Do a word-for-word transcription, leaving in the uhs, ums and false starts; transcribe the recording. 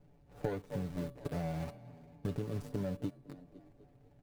Folk Musik äh, mit dem Instrument